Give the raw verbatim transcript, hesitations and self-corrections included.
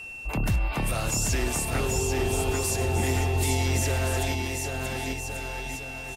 Was ist los mit dieser Lisa?